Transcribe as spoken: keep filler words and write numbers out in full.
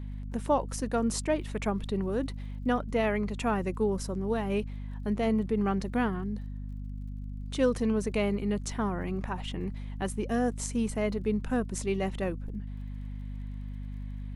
The fox had gone straight for Trumpeton Wood, not daring to try the gorse on the way, and then had been run to ground. Chiltern was again in a towering passion, as the earths, he said, had been purposely left open.